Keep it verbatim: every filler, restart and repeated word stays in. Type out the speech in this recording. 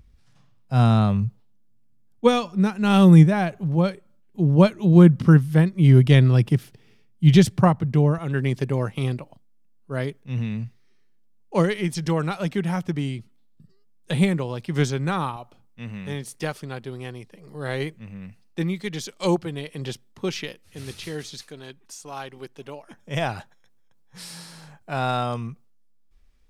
Um, well, not not only that, what what would prevent you again? Like if you just prop a door underneath the door handle, right? Mm-hmm. Or it's a door, not like it would have to be a handle. Like if there's a knob, mm-hmm. then it's definitely not doing anything, right? Mm-hmm. Then you could just open it and just push it, and the chair's just going to slide with the door. Yeah. Um.